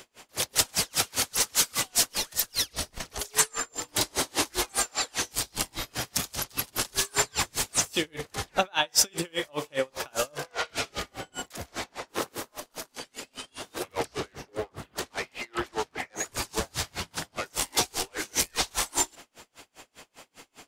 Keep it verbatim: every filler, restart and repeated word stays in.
Dude, I'm actually doing okay with Kylo. I hear your panicked breath. I feel light in you.